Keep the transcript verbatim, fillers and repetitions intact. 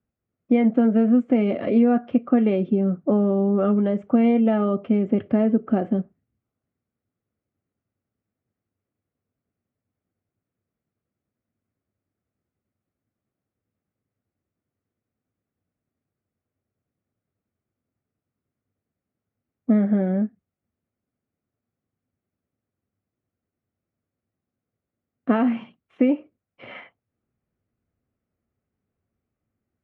Y entonces usted iba a qué colegio o a una escuela o qué cerca de su casa. Ajá. Ay, sí.